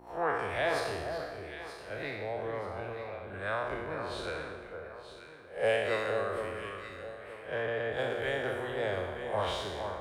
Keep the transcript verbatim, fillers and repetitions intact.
En